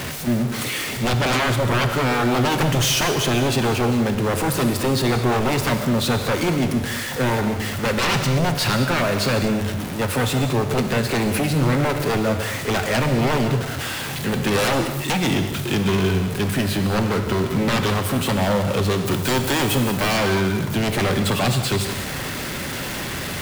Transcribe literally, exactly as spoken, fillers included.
Mm. Ja, Lauritsen Brock, jeg ved ikke, om du så selve situationen, men du var fuldstændig stensikker på at læse om den og sætte dig ind i den. Øhm, hvad er dine tanker? Altså, er din, jeg får at sige det på et dansk, er det en fisen håndmagt, eller, eller er der mere i det? Jamen, det er jo ikke et, en, en fisen håndmagt, når det har fuldt så meget. Altså, det, det er jo simpelthen bare det, vi kalder interessetest.